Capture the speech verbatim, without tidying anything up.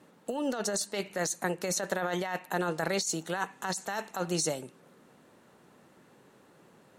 Un dels aspectes en què s'ha treballat en el darrer cicle ha estat el disseny.